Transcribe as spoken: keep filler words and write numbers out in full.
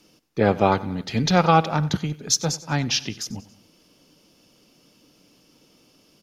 Der Wagen mit Hinterradantrieb ist das Einstiegsmodell.